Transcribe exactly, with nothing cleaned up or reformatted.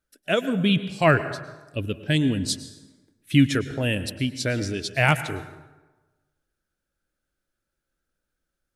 ever be part of the Penguins' future plans. Pete sends this after